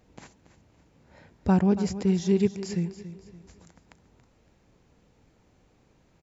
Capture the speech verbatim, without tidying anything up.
породистые жеребцы